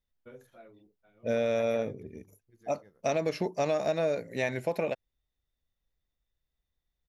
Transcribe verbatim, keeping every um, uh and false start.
آه، زي كده. انا بشوف انا انا يعني الفتره